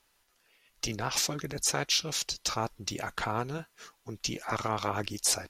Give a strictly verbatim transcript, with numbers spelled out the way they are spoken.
Die Nachfolger der Zeitschrift traten die Akane und die Araragi-Zeitschrift.